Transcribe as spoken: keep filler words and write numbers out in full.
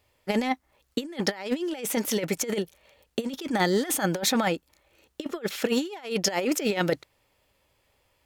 മകന് ഇന്ന് driving licence ലഭിച്ചതിൽ എനിക്ക് നല്ല സന്തോഷമായി. ഇപ്പോൾ ഫ്രീ ആയി ഡ്രൈവ് ചെയ്യാൻ പറ്റും.